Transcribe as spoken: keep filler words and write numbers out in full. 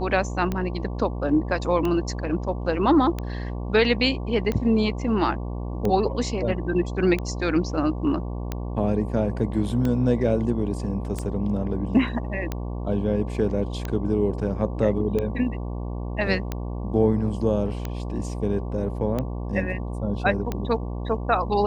uğraşsam hani gidip toplarım, birkaç ormanı çıkarım toplarım ama böyle bir hedefim, niyetim var. Boyutlu şeyleri dönüştürmek istiyorum sanatımı. Harika harika. Gözümün önüne geldi böyle senin tasarımlarla birlikte. Evet. Acayip şeyler çıkabilir ortaya. Hatta yani böyle şimdi, evet. boynuzlar, işte iskeletler falan. Evet. Ay, çok çok çok tatlı